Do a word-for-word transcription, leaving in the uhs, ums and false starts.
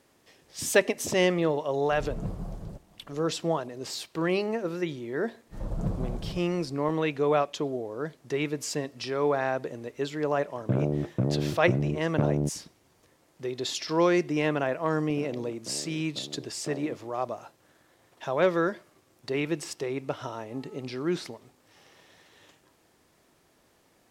Second Samuel eleven, verse one. In the spring of the year, when kings normally go out to war, David sent Joab and the Israelite army to fight the Ammonites. They destroyed the Ammonite army and laid siege to the city of Rabbah. However, David stayed behind in Jerusalem.